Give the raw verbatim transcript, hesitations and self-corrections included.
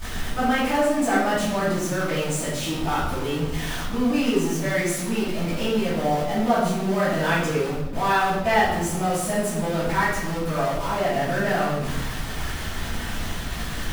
But my cousins are much more deserving, said she thoughtfully. Louise is very sweet and amiable and loves you more than I do, while Beth is the most sensible and practical girl I have ever known.